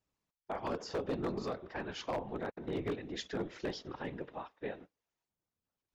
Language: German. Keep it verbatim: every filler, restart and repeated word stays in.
Bei Holzverbindungen sollten keine Schrauben oder Nägel in die Stirnflächen eingebracht werden.